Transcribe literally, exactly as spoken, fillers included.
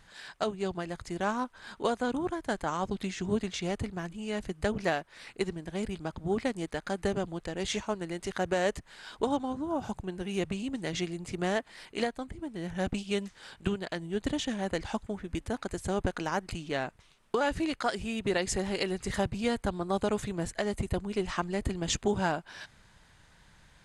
أو يوم الاقتراع، وضرورة تعاضد جهود الجهات المعنية في الدولة، إذ من غير المقبول أن يتقدم مترشح للانتخابات وهو موضوع حكم غيابي من أجل الانتماء إلى تنظيم إرهابي دون أن يدرج هذا الحكم في بطاقة السوابق العدلية. وفي لقائه برئيس الهيئة الانتخابية تم النظر في مسألة تمويل الحملات المشبوهة